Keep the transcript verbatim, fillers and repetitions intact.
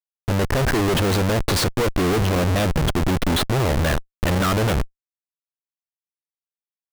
and the country which was enough to support the original inhabitants would be too small now, and not enough.